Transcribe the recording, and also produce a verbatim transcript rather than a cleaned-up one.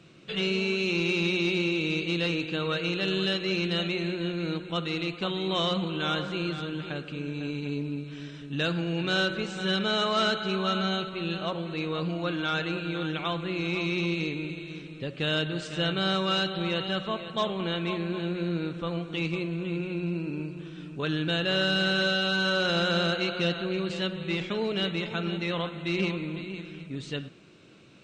إليك وإلى الذين من قبلك الله العزيز الحكيم له ما في السماوات وما في الأرض وهو العلي العظيم تكاد السماوات يتفطرن من فوقهن والملائكة يسبحون بحمد ربهم يسبحون